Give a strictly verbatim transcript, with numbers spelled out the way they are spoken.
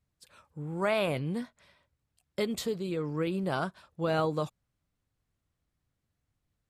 ran into the arena while the